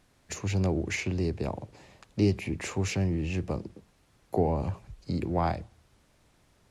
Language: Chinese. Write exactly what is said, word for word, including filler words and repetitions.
出身的武士列表列举出生于日本国以外